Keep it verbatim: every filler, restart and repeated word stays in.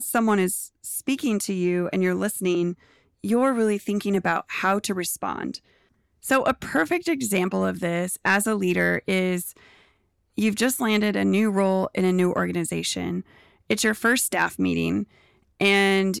someone is speaking to you and you're listening, you're really thinking about how to respond. So a perfect example of this as a leader is you've just landed a new role in a new organization. It's your first staff meeting and